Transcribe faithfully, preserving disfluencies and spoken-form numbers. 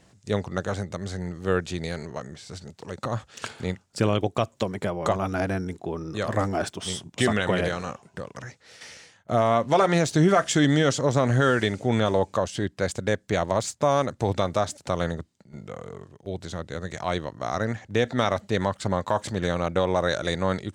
jonkunnäköisen tämmöisen Virginian, vai missä se nyt olikaan. Niin, siellä on joku katto, mikä voi ka- olla näiden niin kuin joo, rangaistus. Niin kymmenen miljoonaa dollaria. Uh, valamiehistö hyväksyi myös osan Heardin kunnianloukkaussyytteistä Deppiä vastaan. Puhutaan tästä, tämä oli niin kuin uutisoitu jotenkin aivan väärin. Depp määrättiin maksamaan kaksi miljoonaa dollaria, eli noin